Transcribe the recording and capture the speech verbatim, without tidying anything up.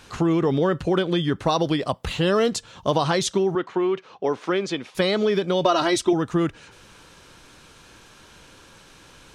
recruit, or more importantly, you're probably a parent of a high school recruit or friends and family that know about a high school recruit.